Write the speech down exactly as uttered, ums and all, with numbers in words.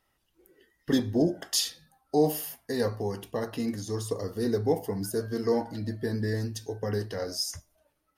Pre-booked off-airport parking is also available from several independent operators.